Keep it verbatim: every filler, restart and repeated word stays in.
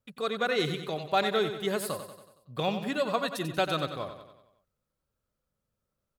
କରିବାରେ ଏହି କମ୍ପାନୀର ଇତିହାସ ଗମ୍ଭୀର ଭାବେ ଚିନ୍ତାଜନକ।